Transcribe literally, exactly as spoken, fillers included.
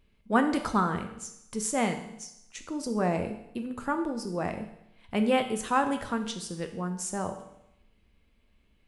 One declines, descends, trickles away, even crumbles away, and yet is hardly conscious of it oneself.